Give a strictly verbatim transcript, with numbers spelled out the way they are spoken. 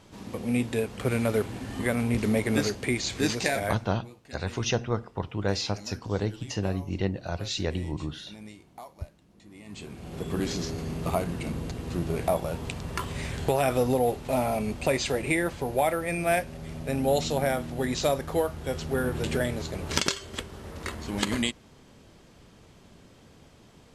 But we need to put another. We're gonna need to make another piece for this guy. Bata, errefuxiatuak portura esartzeko eraikitzen ari diren harresiari buruz. That produces the hydrogen through the outlet. We'll have a little um, place right here for water inlet. Then we'll also have where you saw the cork. That's where the drain is going to be. So when you need.